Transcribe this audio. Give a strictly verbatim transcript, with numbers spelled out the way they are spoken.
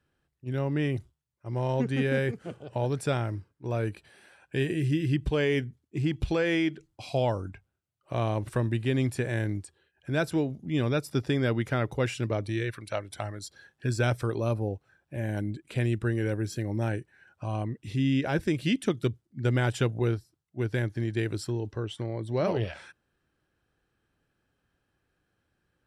You know me. I'm all D A all the time. Like he he played he played hard uh, from beginning to end. And that's what, you know, that's the thing that we kind of question about D A from time to time is his effort level and can he bring it every single night? Um, he, I think he took the, the matchup with, with Anthony Davis a little personal as well. Oh, yeah.